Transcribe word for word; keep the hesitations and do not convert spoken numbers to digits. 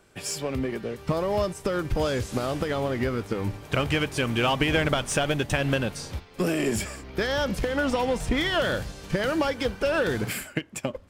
I just want to make it there. Connor wants third place, man. I don't think I want to give it to him. Don't give it to him, dude. I'll be there in about seven to ten minutes. Please. Damn, Tanner's almost here. Tanner might get third. Don't.